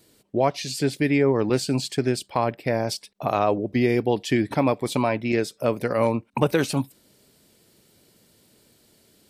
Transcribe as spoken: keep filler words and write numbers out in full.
watches this video or listens to this podcast uh, will be able to come up with some ideas of their own. But there's some